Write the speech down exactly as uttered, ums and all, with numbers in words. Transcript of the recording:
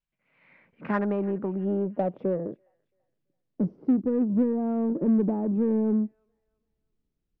It kind of made me believe that you're a superhero in the bedroom.